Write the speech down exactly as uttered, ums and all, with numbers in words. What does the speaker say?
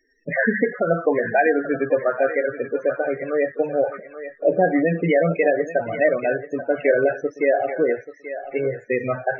con los comentarios, lo que te pasa que de repente se está diciendo y es como, o sea, a mí me enseñaron que era de esa manera, una disculpa que ahora la sociedad pues, este, no está